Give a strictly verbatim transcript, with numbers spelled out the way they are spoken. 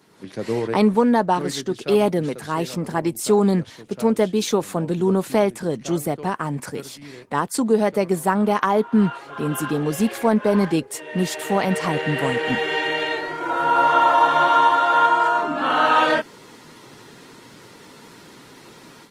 Ein wunderbares Stück Erde mit reichen Traditionen, betont der Bischof von Belluno Feltre, Giuseppe Antrich. Dazu gehört der Gesang der Alpen, den sie dem Musikfreund Benedikt nicht vorenthalten wollten.